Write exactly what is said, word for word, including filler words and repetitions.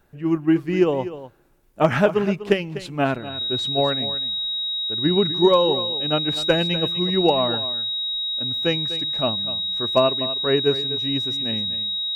You would reveal our heavenly King's matter this morning. That we would grow in understanding of who you are and things to come. For Father, we pray this in Jesus' name.